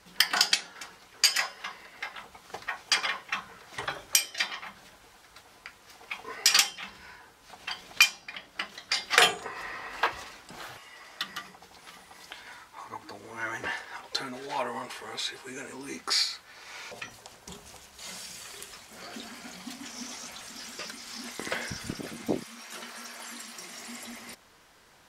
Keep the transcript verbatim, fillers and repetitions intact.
Hook up the wiring. I'll turn the water on first, see if we got any leaks.